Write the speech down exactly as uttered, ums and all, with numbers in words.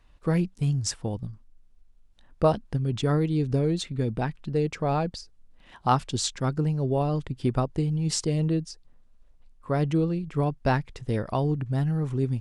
great things for them. But the majority of those who go back to their tribes, after struggling a while to keep up their new standards, gradually drop back to their old manner of living.